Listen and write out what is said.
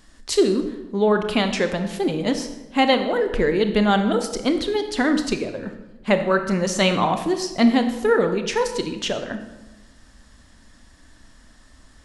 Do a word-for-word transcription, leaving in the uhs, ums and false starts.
Two, Lord Cantrip and Phineas had at one period been on most intimate terms together, had worked in the same office, and had thoroughly trusted each other.